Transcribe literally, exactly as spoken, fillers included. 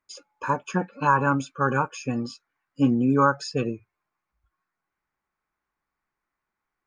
Patrick Adams Productions in New York City.